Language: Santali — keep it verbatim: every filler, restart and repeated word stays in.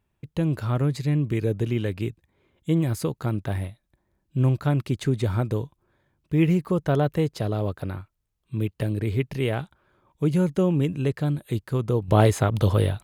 ᱢᱤᱫᱴᱟᱝ ᱜᱷᱟᱨᱚᱸᱡᱽ ᱨᱮᱱ ᱵᱤᱨᱟᱹᱫᱟᱹᱞᱤ ᱞᱟᱹᱜᱤᱫ ᱤᱧ ᱟᱥᱚᱜ ᱠᱟᱱ ᱛᱟᱦᱮᱸ ᱱᱚᱝᱠᱟᱱ ᱠᱤᱪᱷᱩ ᱡᱟᱦᱟᱸᱫᱚ ᱯᱤᱲᱦᱤ ᱠᱚ ᱛᱟᱞᱟᱛᱮ ᱪᱟᱞᱟᱣ ᱟᱠᱟᱱᱟ ᱾ ᱢᱤᱫᱴᱟᱝ ᱨᱤᱦᱤᱴ ᱨᱮᱭᱟᱜ ᱩᱭᱦᱟᱹᱨ ᱫᱚ ᱢᱤᱫ ᱞᱮᱠᱟᱱ ᱟᱹᱭᱠᱟᱹᱣ ᱫᱚ ᱵᱟᱭ ᱥᱟᱵ ᱫᱚᱦᱚᱭᱟ ᱾